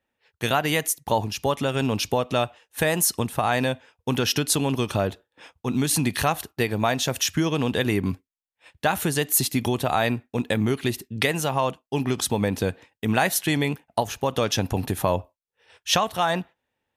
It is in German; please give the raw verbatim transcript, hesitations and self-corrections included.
Gerade jetzt brauchen Sportlerinnen und Sportler, Fans und Vereine Unterstützung und Rückhalt und müssen die Kraft der Gemeinschaft spüren und erleben. Dafür setzt sich die Grote ein und ermöglicht Gänsehaut und Glücksmomente im Livestreaming auf sportdeutschland punkt t v. Schaut rein